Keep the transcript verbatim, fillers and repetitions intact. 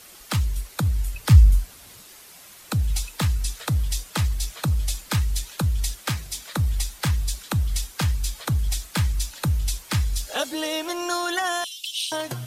قبل منه لا